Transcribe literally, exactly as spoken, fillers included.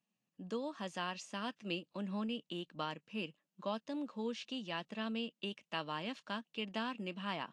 दो हज़ार सात में उन्होंने एक बार फिर गौतम घोष की यात्रा में एक तवायफ का किरदार निभाया।